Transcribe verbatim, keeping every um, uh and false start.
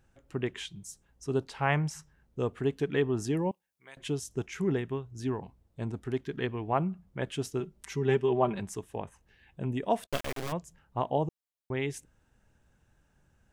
predictions. So the times the predicted label zero matches the true label zero, and the predicted label one matches the true label one, and so forth. And the off diagonals are all the ways